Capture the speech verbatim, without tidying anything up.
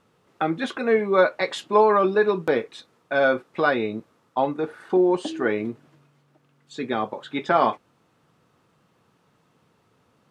I'm just going to uh, explore a little bit of playing on the four string cigar box guitar.